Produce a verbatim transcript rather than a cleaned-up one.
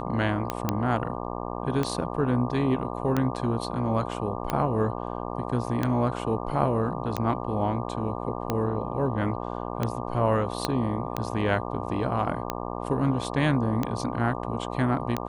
man from matter. It is separate indeed according to its intellectual power, because the intellectual power does not belong to a corporeal organ, as the power of seeing is the act of the eye. For understanding is an act which cannot be